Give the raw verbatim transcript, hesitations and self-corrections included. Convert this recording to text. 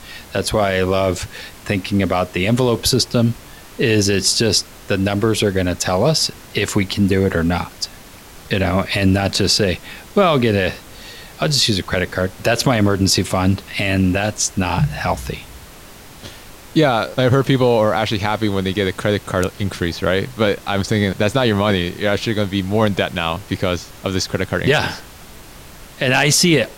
That's why I love thinking about the envelope system, is it's just the numbers are going to tell us if we can do it or not, you know, and not just say, well, I'll get a, I'll just use a credit card. That's my emergency fund, and that's not healthy. Yeah, I've heard people are actually happy when they get a credit card increase, right? But I'm thinking that's not your money. You're actually going to be more in debt now because of this credit card increase. Yeah. And I see it